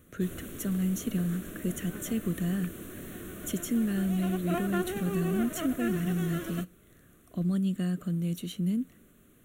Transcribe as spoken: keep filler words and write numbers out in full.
불특정한 시련 그 자체보다 지친 마음을 위로해 주러 나온 친구의 말 한마디, 어머니가 건네주시는